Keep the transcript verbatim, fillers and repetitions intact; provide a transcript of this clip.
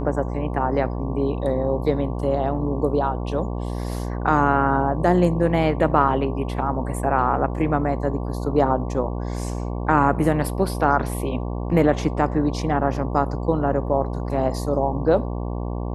basato in Italia, quindi eh, ovviamente è un lungo viaggio. Uh, dall'Indonesia, da Bali, diciamo che sarà la prima meta di questo viaggio, uh, bisogna spostarsi nella città più vicina a Raja Ampat con l'aeroporto che è Sorong.